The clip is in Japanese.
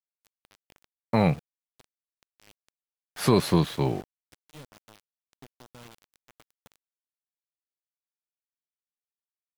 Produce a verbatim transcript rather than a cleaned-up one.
うん。そうそうそう。